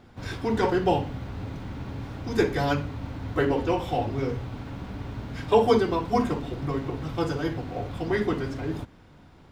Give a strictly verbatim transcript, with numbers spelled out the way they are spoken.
คุณกลับไปบอกผู้จัดการไปบอกเจ้าของเลยเขาควรจะมาพูดกับผมโดยตรงถ้าเขาจะไล่ผมออกเขาไม่ควรจะใช้